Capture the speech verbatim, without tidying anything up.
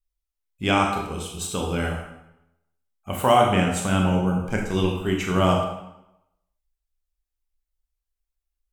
The octopus was still there. A frogman swam over and picked the little creature up.